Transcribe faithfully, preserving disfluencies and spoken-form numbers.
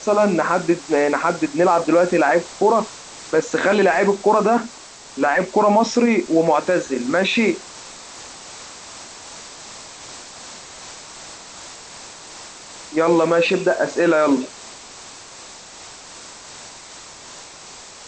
مثلا نحدد نحدد نلعب دلوقتي لعيب كوره، بس خلي لعيب الكوره ده لعيب كوره مصري ومعتزل، ماشي. يلا ماشي، ابدأ اسئله يلا.